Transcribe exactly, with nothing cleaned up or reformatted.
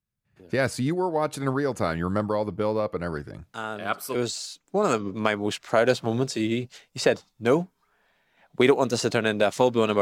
Yeah. yeah, so you were watching in real time. You remember all the build up and everything. And Absolutely. It was one of the, my most proudest moments. He, he said, no, we don't want this to turn into a full-blown